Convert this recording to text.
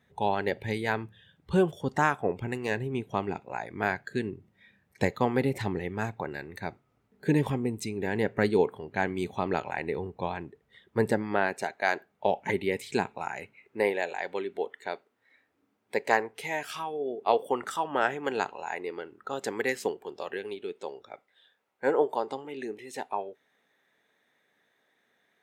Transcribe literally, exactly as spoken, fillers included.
องค์กรเนี่ยพยายามเพิ่มโควต้าของพนักงานให้มีความหลากหลายมากขึ้นแต่ก็ไม่ได้ทำอะไรมากกว่านั้นครับคือในความเป็นจริงแล้วเนี่ยประโยชน์ของการมีความหลากหลายในองค์กรมันจะมาจากการออกไอเดียที่หลากหลายในหลายๆบริบทครับแต่การแค่เข้าเอาคนเข้ามาให้มันหลากหลายเนี่ยมันก็จะไม่ได้ส่งผลต่อเรื่องนี้โดยตรงครับดังนั้นองค์กรต้องไม่ลืมที่จะเอา